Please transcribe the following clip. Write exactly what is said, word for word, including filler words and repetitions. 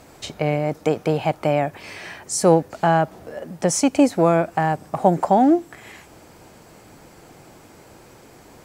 uh, they, they had there. So uh, the cities were uh, Hong Kong,